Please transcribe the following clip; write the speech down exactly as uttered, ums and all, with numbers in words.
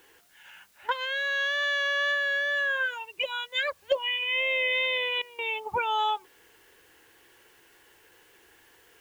I'm gonna swing from